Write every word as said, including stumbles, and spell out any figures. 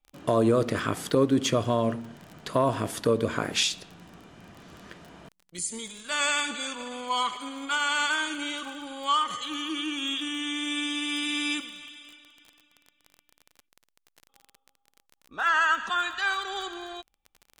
آیات هفتاد و چهار تا هفتاد و هشت. بسم الله الرحمن الرحیم. ما قدر